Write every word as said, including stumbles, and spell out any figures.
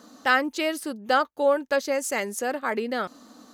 तांचेर सुद्दां कोण तशे सँसर हाडिना.